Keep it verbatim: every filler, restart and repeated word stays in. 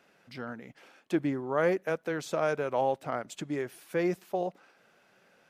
journey, to be right at their side at all times, to be a faithful